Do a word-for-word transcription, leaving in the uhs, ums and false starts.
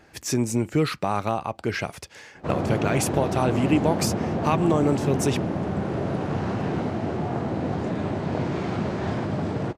Zinsen für Sparer abgeschafft. Laut Vergleichsportal Verivox haben neunundvierzig